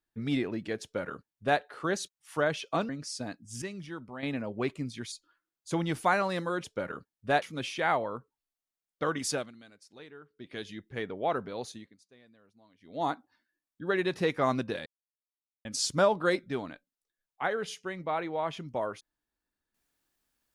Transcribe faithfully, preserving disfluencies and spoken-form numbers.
immediately gets better. That crisp, fresh, unring scent zings your brain and awakens your... So when you finally emerge better, that from the shower thirty-seven minutes later, because you pay the water bill so you can stay in there as long as you want, you're ready to take on the day and smell great doing it. Irish Spring Body Wash and Bar